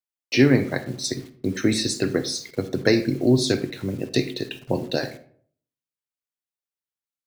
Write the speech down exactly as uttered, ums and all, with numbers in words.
during pregnancy increases the risk of the baby also becoming addicted one day.